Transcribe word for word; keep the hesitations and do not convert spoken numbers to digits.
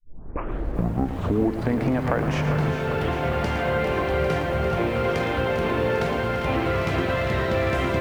Forward-thinking approach.